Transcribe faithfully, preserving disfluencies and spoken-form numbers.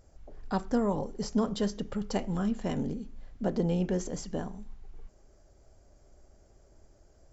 After all, it's not just to protect my family but the neighbours as well.